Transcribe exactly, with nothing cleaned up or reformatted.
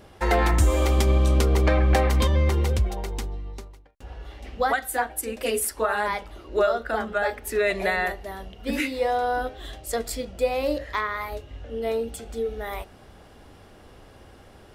What's up, two K Squad? Welcome back to another video. So today I'm going to do my